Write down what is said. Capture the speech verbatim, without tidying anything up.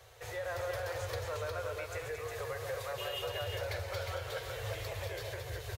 नीचे जरूर कमेंट करना।